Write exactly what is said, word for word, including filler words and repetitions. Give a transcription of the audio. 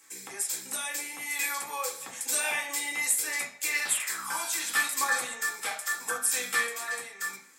Дай мне любовь, дай мне секрет. Хочешь быть малинка, вот себе малинка.